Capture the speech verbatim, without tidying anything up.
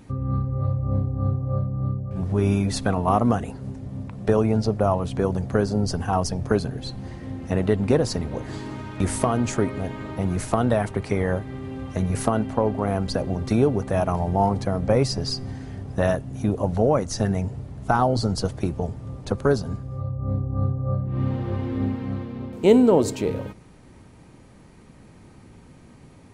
We spent a lot of money, billions of dollars, building prisons and housing prisoners, and it didn't get us anywhere. You fund treatment, and you fund aftercare, and you fund programs that will deal with that on a long-term basis, that you avoid sending thousands of people to prison. In those jails,